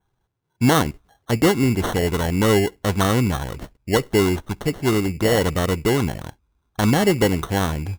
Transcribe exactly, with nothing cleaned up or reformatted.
Ninth, I don't mean to say that I know of my own knowledge what there is particularly good about a doornail. I might have been inclined,